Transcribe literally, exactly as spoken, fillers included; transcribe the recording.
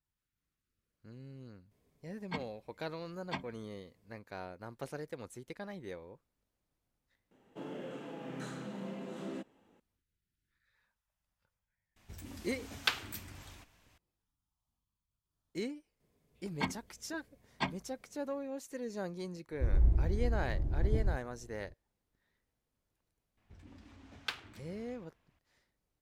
うーん。いや、でも、他の女の子になんかナンパされてもついてかないでよ。えええ、めちゃくちゃ、めちゃくちゃ動揺してるじゃん、銀次くん。ありえない、ありえない、マジで。えー、わ、